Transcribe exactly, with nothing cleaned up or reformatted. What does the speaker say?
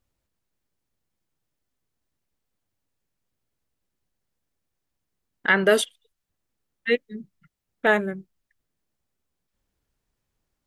عندها شخصية. فعلا.